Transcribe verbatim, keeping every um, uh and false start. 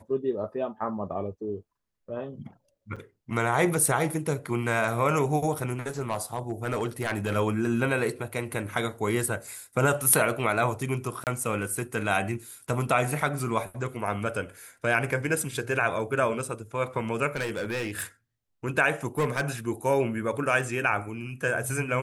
المفروض يبقى فيها محمد على طول، فاهم؟ ما انا عارف، بس عارف انت، كنا هو انا وهو كانوا نازل مع اصحابه، فانا قلت يعني ده لو اللي انا لقيت مكان كان حاجه كويسه، فانا اتصل عليكم على القهوه تيجوا انتوا الخمسه ولا السته اللي قاعدين. طب انتوا عايزين حجزوا لوحدكم عامه؟ فيعني كان في ناس مش هتلعب او كده، او ناس هتتفرج، فالموضوع كان هيبقى بايخ. وانت عارف في الكوره محدش بيقاوم، بيبقى كله عايز يلعب، وان انت اساسا لو